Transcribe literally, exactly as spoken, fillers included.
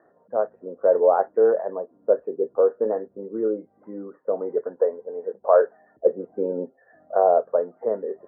such an incredible actor and like such a good person, and can really do so many different things. I mean, his part, as you've seen, uh, playing Tim, is